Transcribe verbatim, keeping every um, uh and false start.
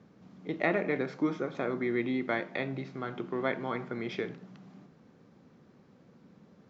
IT added that the school's website will be ready by end this month to provide more information